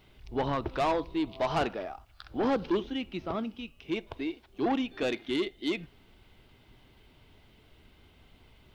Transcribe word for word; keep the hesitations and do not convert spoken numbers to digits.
वह गांव से बाहर गया। वह दूसरे किसान के खेत से चोरी करके एक